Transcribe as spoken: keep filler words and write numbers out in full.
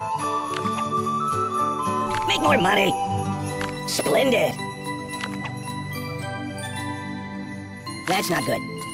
Make more money! Splendid! That's not good.